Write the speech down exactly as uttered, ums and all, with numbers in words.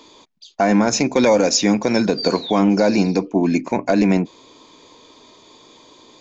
Además, en colaboración con el doctor Juan Galindo publicó "Alimentación y salud".